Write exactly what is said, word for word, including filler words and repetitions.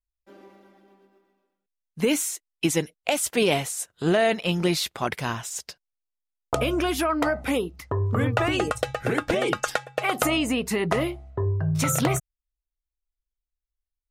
This is an S B S Learn English podcast. English on repeat. Repeat. Repeat. It's easy to do. Just listen.